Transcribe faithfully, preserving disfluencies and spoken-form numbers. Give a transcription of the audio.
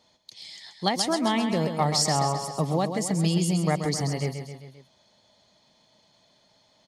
Let's remind ourselves of what this amazing representative